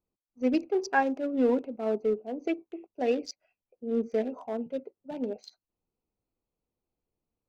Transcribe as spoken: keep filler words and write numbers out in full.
The victims are interviewed about the events that took place in their haunted venues.